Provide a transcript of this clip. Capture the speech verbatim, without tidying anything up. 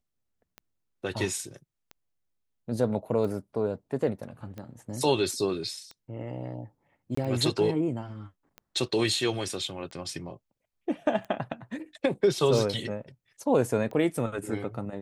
だけですね。じゃあもうこれをずっとやっててみたいな感じなんですね。そうです、そうです。へえ。いや、まあ、ちょっと、居酒屋いいな。ちょっと美味しい思いさせてもらってます、今。正直。そうですね。そうですよね。これいつまで続くかわかんない